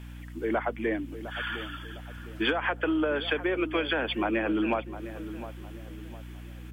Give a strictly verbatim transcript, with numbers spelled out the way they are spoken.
الى حد الان. جا حتى الشباب ما توجهش معناها للماتش،